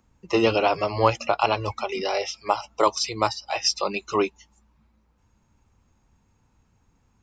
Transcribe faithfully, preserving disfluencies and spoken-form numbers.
Este diagrama muestra a las localidades más próximas a Stony Creek.